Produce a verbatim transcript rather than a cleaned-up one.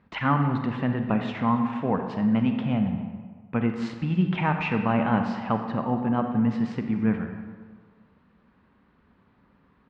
The town was defended by strong forts and many cannon, but its speedy capture by us helped to open up the Mississippi River.